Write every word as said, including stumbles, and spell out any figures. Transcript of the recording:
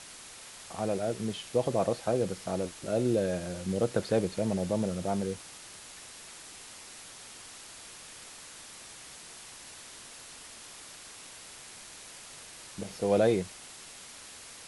على الاقل مش باخد على الراس حاجه، بس على الاقل آه، مرتب ثابت، فاهم؟ انا ضامن انا بعمل ايه. بس هو قليل.